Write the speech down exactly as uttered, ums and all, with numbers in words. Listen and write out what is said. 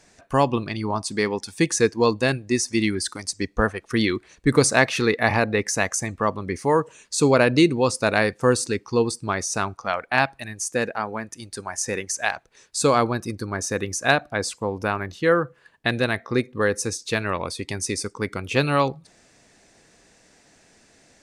problem and you want to be able to fix it, well, then this video is going to be perfect for you, because actually I had the exact same problem before. So what I did was that I firstly closed my SoundCloud app and instead I went into my settings app. So I went into my settings app, I scrolled down in here, and then I clicked where it says general, as you can see. So click on general.